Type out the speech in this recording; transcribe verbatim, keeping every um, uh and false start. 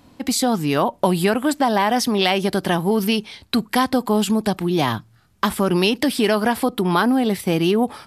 Επεισόδιο, ο Γιώργος Νταλάρας μιλάει για το τραγούδι «Του κάτω κόσμου τα πουλιά». Αφορμή το χειρόγραφο του Μάνου Ελευθερίου